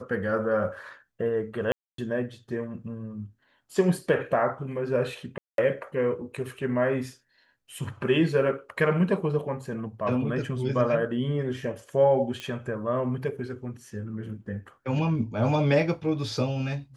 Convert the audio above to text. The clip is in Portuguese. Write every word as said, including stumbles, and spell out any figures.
pegada é, grande, né, de ter um, um ser um espetáculo, mas eu acho que pra época o que eu fiquei mais surpreso era porque era muita coisa acontecendo no É palco, né? muita Tinha os coisa, né? bailarinos, tinha fogos, tinha telão, muita coisa acontecendo ao mesmo tempo. É uma, é uma mega produção, né?